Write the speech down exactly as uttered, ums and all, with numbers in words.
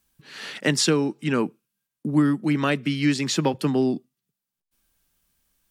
And so, you know, we're, we might be using suboptimal